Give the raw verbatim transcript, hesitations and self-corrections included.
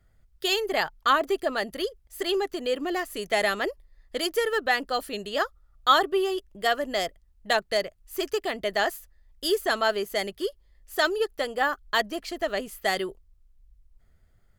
కేంద్ర ఆర్థిక మంత్రి శ్రీమతి Nirmala Sitharaman, reserve bank of India RBI governor doctor శితికంఠ Das ఈ సమావేశానికి సంయుక్తంగా అధ్యక్షత వహిస్తారు.